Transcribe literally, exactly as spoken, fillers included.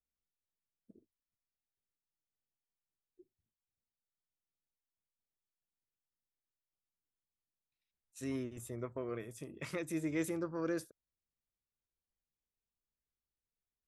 Sí, siendo pobre, sí. Si sigue siendo pobre,